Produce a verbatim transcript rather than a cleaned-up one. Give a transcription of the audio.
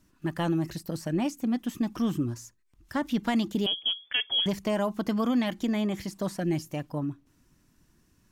να κάνουμε Χριστός Ανέστη με τους νεκρούς μας. Κάποιοι πάνε Κυριακή Δευτέρα, όποτε μπορούν, αρκεί να είναι Χριστός Ανέστη ακόμα.